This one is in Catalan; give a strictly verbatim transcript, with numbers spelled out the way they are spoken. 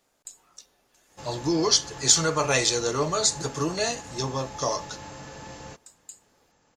El gust és una barreja d'aromes de pruna i albercoc.